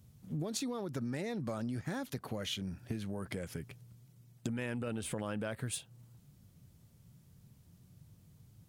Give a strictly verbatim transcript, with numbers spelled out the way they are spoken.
once he went with the man bun, you have to question his work ethic. The man bun is for linebackers?